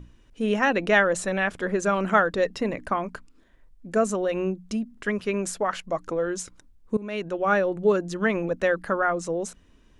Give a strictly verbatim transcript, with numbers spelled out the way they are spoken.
He had a garrison after his own heart at Tinneconk, guzzling, deep-drinking swashbucklers, who made the wild woods ring with their carousals,